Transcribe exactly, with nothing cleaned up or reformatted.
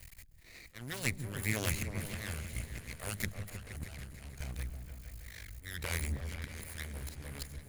and really reveal a human archetype of weird diving frameworks and everything.